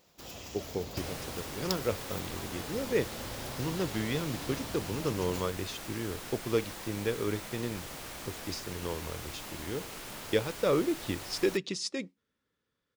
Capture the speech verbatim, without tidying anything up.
O korkuyu hatırlatıyor. Hemen raftan geri geliyor ve bununla büyüyen bir çocuk da bunu da normalleştiriyor. Okula gittiğinde öğretmenin öfkesini normalleştiriyor. Ya hatta öyle ki sitedeki site